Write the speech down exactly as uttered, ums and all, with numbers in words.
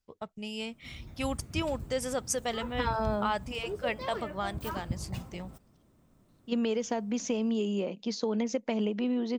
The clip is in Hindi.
अपनी ये कि उठती हूँ, उठते से सबसे पहले मैं हाँ। आधी एक घंटा भगवान के गाने सुनती हूँ। ये मेरे साथ भी सेम यही है कि सोने से पहले भी म्यूजिक